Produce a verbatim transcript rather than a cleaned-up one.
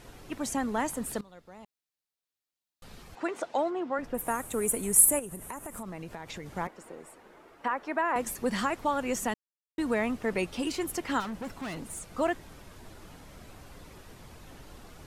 fifty percent less than similar brands. Quince only works with factories that use safe and ethical manufacturing practices. Pack your bags with high-quality essentials you'll be wearing for vacations to come with Quince. Go to